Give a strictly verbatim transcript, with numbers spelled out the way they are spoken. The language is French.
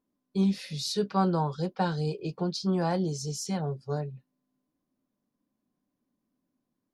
Il fut cependant réparé et continua les essais en vol.